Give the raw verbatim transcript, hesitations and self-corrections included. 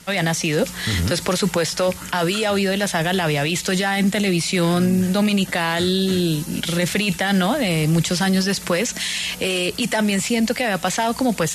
había nacido, uh-huh. Entonces por supuesto había oído de la saga, la había visto ya en televisión dominical refrita, ¿no? De muchos años después, eh, y también siento que había pasado como pues